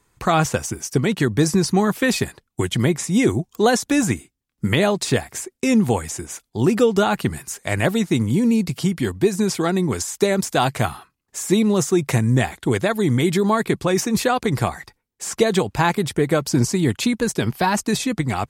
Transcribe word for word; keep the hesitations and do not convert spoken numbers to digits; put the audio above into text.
processes to make your business more efficient, which makes you less busy. Mail checks, invoices, legal documents, and everything you need to keep your business running with Stamps dot com. Seamlessly connect with every major marketplace and shopping cart. Schedule package pickups and see your cheapest and fastest shipping options